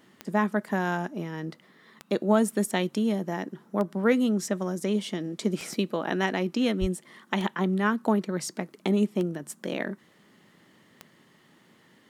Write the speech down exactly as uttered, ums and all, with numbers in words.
of Africa, and it was this idea that we're bringing civilization to these people, and that idea means I, I'm not going to respect anything that's there.